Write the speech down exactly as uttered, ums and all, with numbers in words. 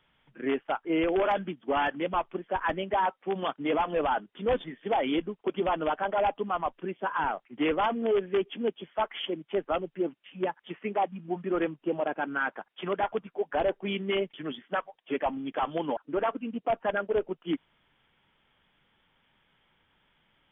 resa e, orambidzwa nemapurisa anenge atumwa nevamwe vanhu. Tinozviziva hedu kuti vanhu vakanga vatuma mapurisa ava ndevamwe vechimwe chifaction cheZANU P F chiya chisingadi bumbiro remutemo rakanaka, chinoda kuti kugare kuine zvinhu zvisina kujeka munyika muno. Ndoda kuti ndipatsanangure kuti